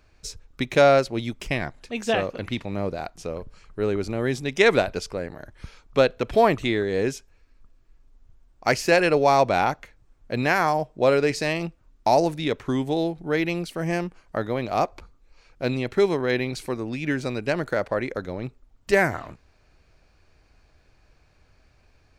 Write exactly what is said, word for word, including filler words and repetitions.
because, well, you can't. Exactly. So, and people know that. So really was no reason to give that disclaimer. But the point here is, I said it a while back, and now what are they saying? All of the approval ratings for him are going up, and the approval ratings for the leaders on the Democrat Party are going down.